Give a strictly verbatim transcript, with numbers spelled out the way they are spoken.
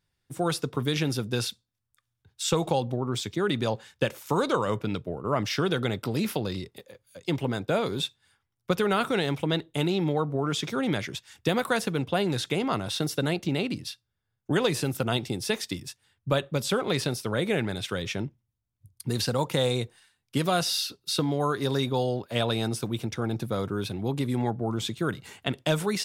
enforce the provisions of this so-called border security bill that further open the border. I'm sure they're going to gleefully implement those, but they're not going to implement any more border security measures. Democrats have been playing this game on us since the nineteen eighties, really since the nineteen sixties, but but certainly since the Reagan administration. They've said, okay, give us some more illegal aliens that we can turn into voters, and we'll give you more border security. And every